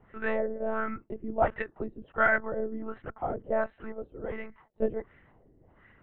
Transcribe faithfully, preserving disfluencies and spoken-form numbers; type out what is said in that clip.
So there, um, if you liked it, please subscribe wherever you listen to podcasts, leave us a rating, et cetera.